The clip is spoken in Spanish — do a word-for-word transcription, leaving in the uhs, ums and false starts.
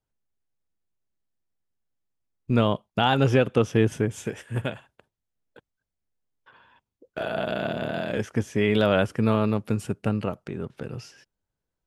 No, ah, no es cierto, sí, sí, sí. Ah, es que sí, la verdad es que no, no pensé tan rápido, pero sí.